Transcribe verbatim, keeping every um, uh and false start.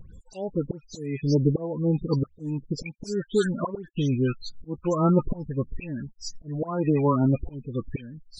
all at this stage in the development of the thing to consider certain other changes which were on the point of appearance, and why they were on the point of appearance.